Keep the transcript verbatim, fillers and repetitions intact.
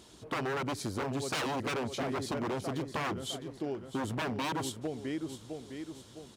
tomou a decisão de sair garantindo a segurança de todos. Os bombeiros